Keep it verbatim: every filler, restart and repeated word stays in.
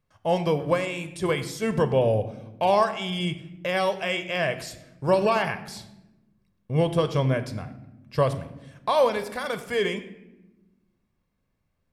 on the way to a Super Bowl. R E L A X. Relax. We'll touch on that tonight. Trust me. Oh, and it's kind of fitting